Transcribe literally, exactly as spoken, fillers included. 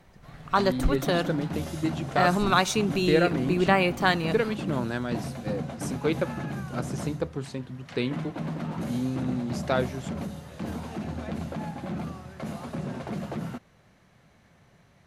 على تويتر também tem que dedicar, هم عايشين بولاية تانية. Inteiramente não, né? Mas é, cinquenta a sessenta por cento do tempo em estágios